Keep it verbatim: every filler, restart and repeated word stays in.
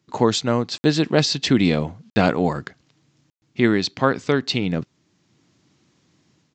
course notes, visit restitutio dot org. Here is part thirteen of